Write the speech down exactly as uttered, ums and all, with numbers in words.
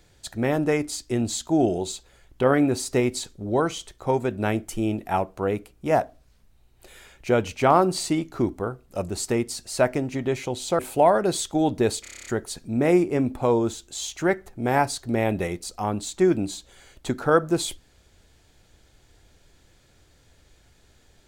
mandates in schools during the state's worst COVID nineteen outbreak yet. Judge John C. Cooper of the state's Second Judicial Circuit, Florida school districts may impose strict mask mandates on students to curb the spread